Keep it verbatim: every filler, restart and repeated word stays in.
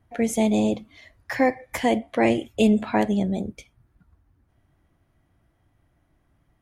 He represented Kirkcudbright in Parliament.